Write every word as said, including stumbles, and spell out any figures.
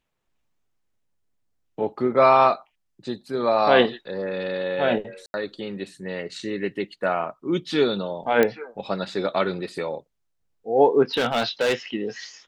僕が実は、はい。はえーい。最近ですね、仕入れてきた宇宙のはい。お話があるんですよ。お、宇宙の話大好きです。